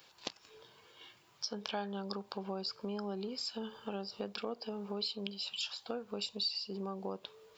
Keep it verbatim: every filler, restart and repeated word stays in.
Центральная группа войск Мила Лиса, разведрота, восемьдесят шестой — восемьдесят седьмой год.